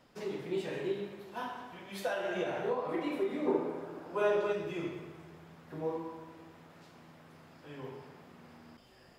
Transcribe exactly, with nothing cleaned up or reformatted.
You finish already? Huh? You, you start already? Ah? No, I'm waiting for you. When, when due? Tomorrow. Ayo.